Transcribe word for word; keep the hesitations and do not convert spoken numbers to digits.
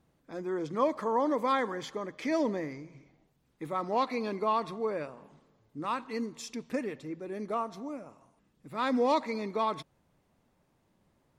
And there is no coronavirus going to kill me if I'm walking in God's will. Not in stupidity, but in God's will. If I'm walking in God's